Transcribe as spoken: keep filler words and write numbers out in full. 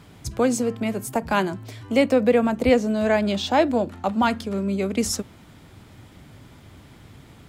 использовать метод стакана. Для этого берем отрезанную ранее шайбу, обмакиваем ее в рисовую